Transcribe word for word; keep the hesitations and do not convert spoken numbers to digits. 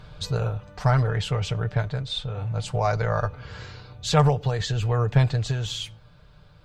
It's the primary source of repentance. Uh, that's why there are several places where repentance is